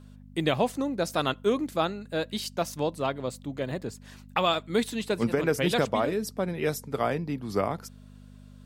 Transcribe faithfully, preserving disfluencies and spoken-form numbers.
In der Hoffnung, dass dann, dann irgendwann äh, ich das Wort sage, was du gerne hättest. Aber möchtest du nicht, dass ich Und wenn das nicht dabei spiele? ist bei den ersten dreien, die du sagst?